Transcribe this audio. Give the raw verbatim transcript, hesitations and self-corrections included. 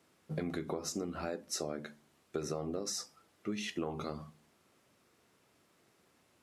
im gegossenen Halbzeug, besonders durch Lunker.